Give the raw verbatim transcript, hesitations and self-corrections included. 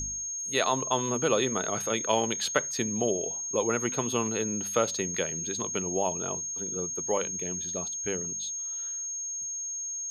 Yeah, I'm I'm a bit like you, mate. I think I'm expecting more. Like whenever he comes on in the first team games, it's not been a while now. I think the the Brighton game was his last appearance.